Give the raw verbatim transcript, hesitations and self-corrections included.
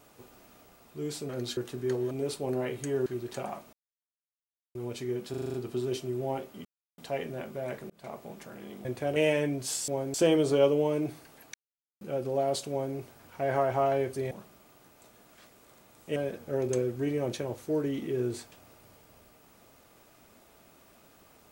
loosen and to be able to run this one right here to the top. And once you get it to the position you want, you tighten that back and the top won't turn anymore. Antenna. And one same as the other one, uh, the last one, high, high, high if the and, or the reading on channel forty is